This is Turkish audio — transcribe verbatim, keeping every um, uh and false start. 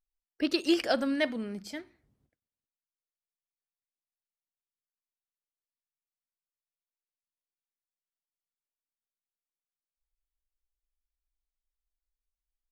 Peki ilk adım ne bunun için?